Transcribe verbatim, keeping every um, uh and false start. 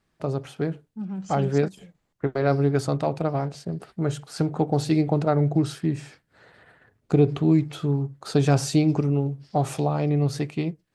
Estás a perceber? Uhum, Às sim, sim. vezes, a primeira obrigação está ao trabalho, sempre. Mas sempre que eu consigo encontrar um curso fixe, gratuito, que seja assíncrono, offline e não sei o quê,